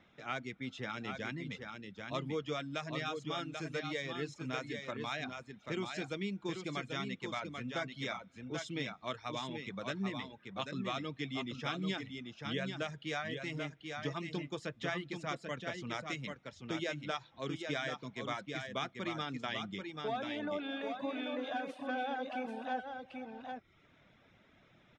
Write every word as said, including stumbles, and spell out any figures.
आगे पीछे आने जाने में आने जाने और वो जो अल्लाह ने आसमान से जरिए रिज़्क़ नाज़िल फरमाया, फिर उससे जमीन को उसके मर जाने के बाद जिंदा किया, उसमें और हवाओं के बदलने में अक्ल वालों के लिए निशानियां हैं। ये अल्लाह की आयतें हैं जो हम तुमको सच्चाई के साथ पढ़कर सुनाते हैं। तो ये अल्लाह और उसकी आयतों के बाद किस बात पर ईमान लाएंगे?